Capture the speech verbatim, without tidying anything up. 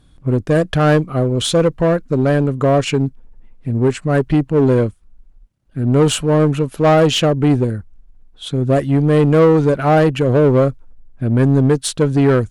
But at that time I will set apart the land of Goshen, in which my people live, and no swarms of flies shall be there, so that you may know that I, Jehovah, am in the midst of the earth.